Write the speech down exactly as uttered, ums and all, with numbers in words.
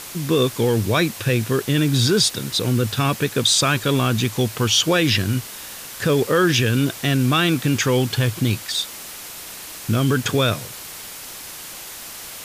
book or white paper in existence on the topic of psychological persuasion, coercion, and mind control techniques. Number twelve.